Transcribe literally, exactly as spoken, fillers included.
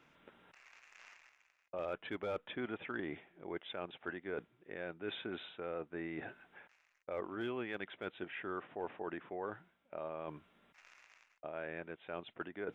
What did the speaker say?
uh, to about two to three, which sounds pretty good. And this is uh, the uh, really inexpensive Shure four forty-four, um, uh, and it sounds pretty good.